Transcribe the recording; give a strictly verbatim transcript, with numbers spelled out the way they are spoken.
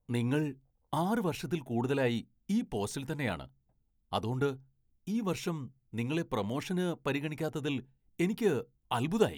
നിങ്ങൾ ആറ് വർഷത്തിൽ കൂടുതലായി ഈ പോസ്റ്റിൽ തന്നെയാണ്, അതോണ്ട് ഈ വർഷം നിങ്ങളെ പ്രൊമോഷന് പരിഗണിക്കാത്തതിൽ എനിക്ക് അത്ഭുതായി.